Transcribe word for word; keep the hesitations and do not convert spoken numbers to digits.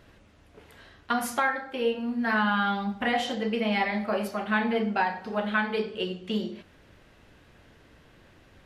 Ang starting ng presyo na binayaran ko is one hundred baht to one hundred eighty.